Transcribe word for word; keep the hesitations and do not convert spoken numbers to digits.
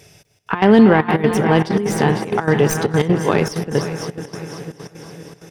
Island Records allegedly sent the artist an invoice for the